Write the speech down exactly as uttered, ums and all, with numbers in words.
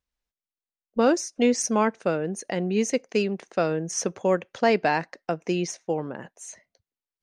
Most new smartphones and music-themed phones support playback of these formats.